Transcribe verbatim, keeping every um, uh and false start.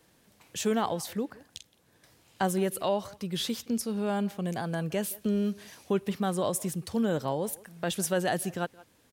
schöner Ausflug. Also jetzt auch die Geschichten zu hören von den anderen Gästen, holt mich mal so aus diesem Tunnel raus. Beispielsweise als Sie gerade